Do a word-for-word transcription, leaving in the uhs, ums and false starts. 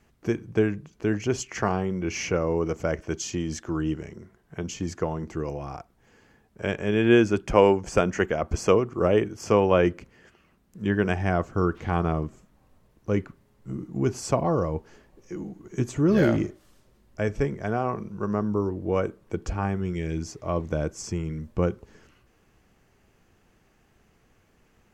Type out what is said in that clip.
they're they're just trying to show the fact that she's grieving and she's going through a lot, and, and it is a Tove centric episode, right? So like you're gonna have her kind of like with sorrow. It, it's really, yeah. I think, and I don't remember what the timing is of that scene, but